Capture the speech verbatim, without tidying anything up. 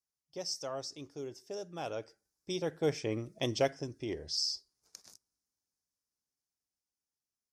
Guest stars included Philip Madoc, Peter Cushing and Jacqueline Pearce.